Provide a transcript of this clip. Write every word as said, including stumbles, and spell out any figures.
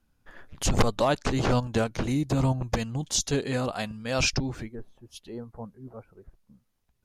Zur Verdeutlichung der Gliederung benutzte er ein mehrstufiges System von Überschriften.